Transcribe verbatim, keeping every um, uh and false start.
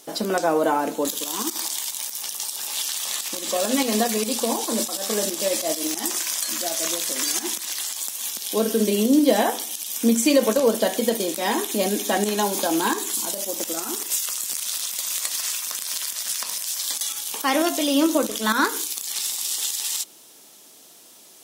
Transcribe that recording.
பச்சை மிளகாய் ஒரு ஆறு போட்டுக்கலாம். இது குழந்தைங்க இருந்தால் வெடிக்கும், கொஞ்சம் பக்கத்தில் நிற்க வைக்காதீங்க, ஜாக்கிரதையாக செய்யுங்க. ஒரு துண்டு இஞ்சை மிக்சியில் போட்டு ஒரு தட்டி தட்டியிருக்கேன், என் தண்ணியெலாம் ஊற்றாமல் அதை போட்டுக்கலாம். கருவேப்பிலையும் போட்டுக்கலாம்.